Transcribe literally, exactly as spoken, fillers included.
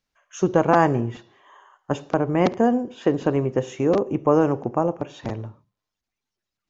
Soterranis: es permeten sense limitació i poden ocupar la parcel·la.